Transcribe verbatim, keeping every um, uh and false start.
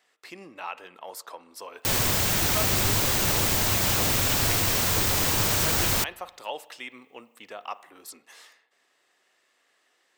Pinnnadeln auskommen soll. Einfach draufkleben und wieder ablösen.